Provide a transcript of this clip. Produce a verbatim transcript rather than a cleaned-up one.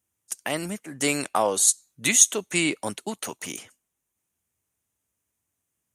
Ein Mittelding aus Dystopie und Utopie.